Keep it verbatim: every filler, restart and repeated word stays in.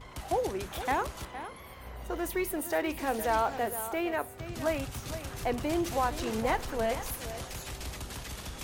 Holy cow! So this recent study comes out that staying up late and binge watching Netflix